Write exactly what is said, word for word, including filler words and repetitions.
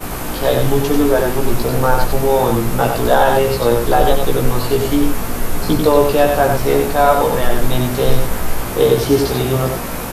que hay muchos lugares bonitos más como naturales o de playa, pero no sé si, si todo queda tan cerca o realmente eh, si estoy en uno